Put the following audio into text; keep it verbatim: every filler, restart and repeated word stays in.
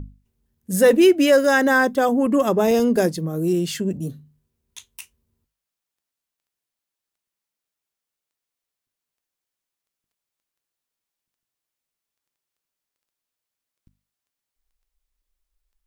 Zabibiyar rana ta hudo a bayan gajimare shuɗi.